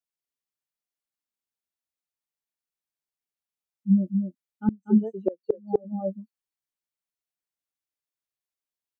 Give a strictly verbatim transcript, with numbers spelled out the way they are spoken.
Ouais, ouais. Ah, c'est vrai, tu as absolument raison.